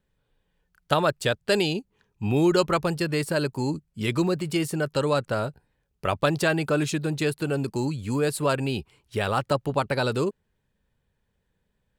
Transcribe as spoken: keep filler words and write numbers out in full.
తమ చెత్తని మూడో ప్రపంచ దేశాలకు ఎగుమతి చేసిన తరువాత ప్రపంచాన్ని కలుషితం చేస్తున్నందుకు యుఎస్ వారిని ఎలా తప్పు పట్టగలదు?